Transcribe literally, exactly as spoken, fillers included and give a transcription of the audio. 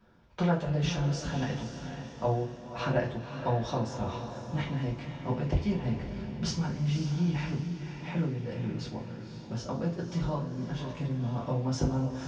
طلعت عليه الشمس خنقته أو حرقته أو خلص راح. نحن هيك أوقات كتير هيك بسمع الإنجيل هي حلو حلو يلي قاله يسوع، بس أوقات اضطهاد من أجل كلمة أو مثلا